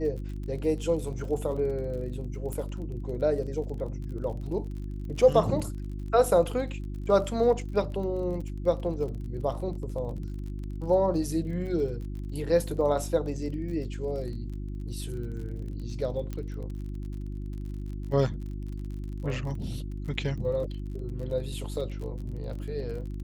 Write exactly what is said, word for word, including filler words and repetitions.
il y a Gaët Jean, ils ont dû refaire le, ils ont dû refaire tout. Donc euh, là, il y a des gens qui ont perdu leur boulot. Mais tu vois, par mmh. contre, ça, c'est un truc. Tu vois, à tout moment, tu peux perdre ton, tu peux perdre ton job. Mais par contre, enfin, souvent, les élus, euh, ils restent dans la sphère des élus et tu vois, ils, ils se, ils se gardent entre eux, tu vois. Ouais. Ouais, je vois. Ok. Voilà euh, mon avis sur ça, tu vois. Mais après. Euh...